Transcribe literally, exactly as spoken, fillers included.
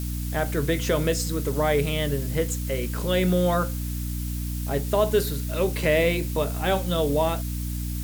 after Big Show misses with the right hand and hits a Claymore. I thought this was okay, but I don't know what.